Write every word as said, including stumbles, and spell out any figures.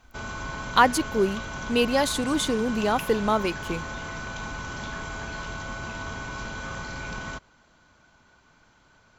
ਅੱਜ ਕੋਈ ਮੇਰੀਆਂ ਸ਼ੁਰੂ ਸ਼ੁਰੂ ਦੀਆਂ ਫ਼ਿਲਮਾਂ ਵੇਖੇ।